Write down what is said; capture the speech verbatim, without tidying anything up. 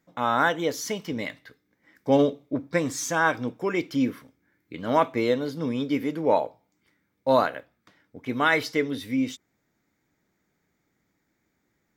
a área sentimento, com o pensar no coletivo e não apenas no individual. Ora, o que mais temos visto